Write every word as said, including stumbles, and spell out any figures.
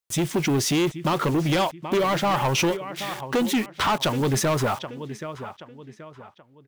及副主席马可·卢比奥六月二十二号说，根据他掌握的消息啊。